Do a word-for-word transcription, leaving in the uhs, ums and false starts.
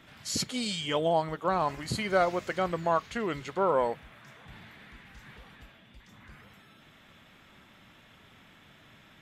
ski along the ground. We see that with the Gundam Mark two in Jaburo.